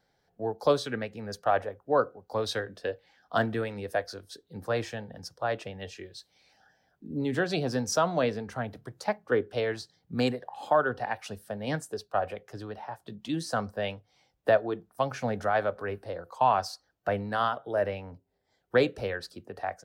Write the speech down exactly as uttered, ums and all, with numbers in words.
we're closer to making this project work. We're closer to undoing the effects of inflation and supply chain issues. New Jersey has in some ways, in trying to protect ratepayers, made it harder to actually finance this project because it would have to do something that would functionally drive up ratepayer costs by not letting ratepayers keep the tax